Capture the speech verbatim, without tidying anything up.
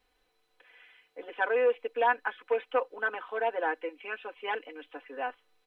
El desarrollo de este plan ha supuesto una mejora de la atención social en nuestra ciudad.